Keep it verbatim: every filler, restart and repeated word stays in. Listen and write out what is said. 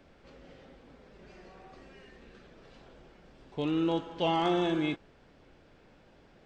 كل الطعام